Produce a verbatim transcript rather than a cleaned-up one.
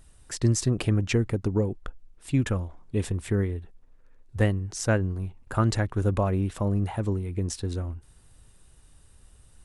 Next instant came a jerk at the rope, futile, if infuriated. Then, suddenly, contact with a body falling heavily against his own.